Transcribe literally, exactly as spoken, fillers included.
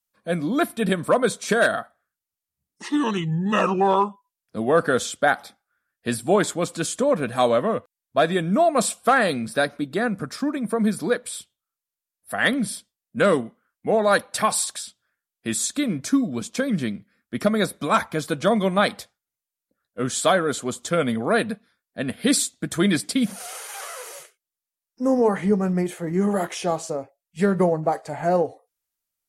and lifted him from his chair. Puny meddler! The worker spat. His voice was distorted, however, by the enormous fangs that began protruding from his lips. Fangs? No, more like tusks. His skin, too, was changing, becoming as black as the jungle night. Osiris was turning red, and hissed between his teeth. No more human meat for you, Rakshasa. You're going back to hell.